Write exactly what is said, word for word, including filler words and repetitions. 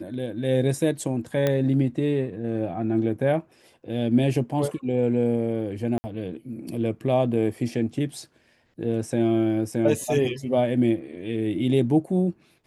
les, les recettes sont très limitées euh, en Angleterre. Euh, mais je pense Ouais. que le, le, général- le- le plat de fish and chips, euh, c'est un, c'est un Ouais, plat que c'est tu vas aimer. Et il est beaucoup.